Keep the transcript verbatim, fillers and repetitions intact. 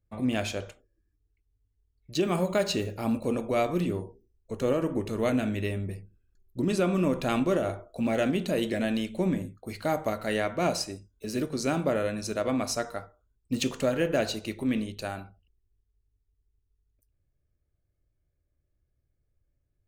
makumi ashatu. Gyemaho kakye aha mukono gwa buryo otoora oruguuto rwa Namirembe. Gumizamu nootambura kumara mita igana n'ikumi kuhika aha paaka ya baasi eziri kuzambarara niziraba Masaka. Nikikutwarira edakiika ikumi n'itaano.